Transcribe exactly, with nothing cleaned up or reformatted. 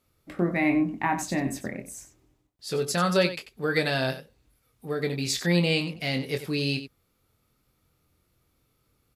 improving abstinence rates. So it sounds like we're gonna we're gonna be screening, and if we